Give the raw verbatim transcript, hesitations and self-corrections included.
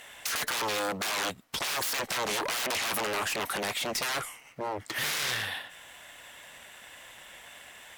trick on you by playing something that you already have an emotional connection to. Mm.